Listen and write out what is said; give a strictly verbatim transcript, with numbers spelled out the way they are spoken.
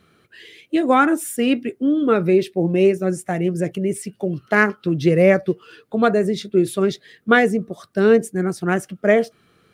E agora, sempre, uma vez por mês, nós estaremos aqui nesse contato direto com uma das instituições mais importantes, né, nacionais que prestam